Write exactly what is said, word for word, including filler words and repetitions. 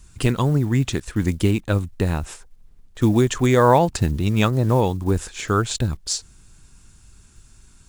can only reach it through the gate of death, to which we are all tending, young and old, with sure steps.